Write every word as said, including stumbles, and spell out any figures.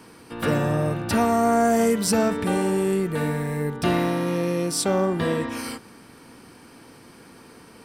From times of pain and disarray,